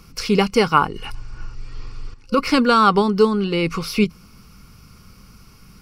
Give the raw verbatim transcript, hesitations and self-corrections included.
trilatérale. Le Kremlin abandonne les poursuites